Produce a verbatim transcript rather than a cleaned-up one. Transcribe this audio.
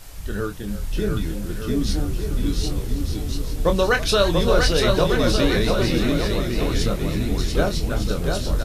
Continued recusal from the Rexel U S A W B A